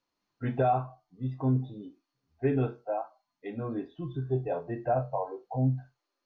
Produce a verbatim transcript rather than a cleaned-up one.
Plus tard, Visconti Venosta est nommé sous-secrétaire d'État par le comte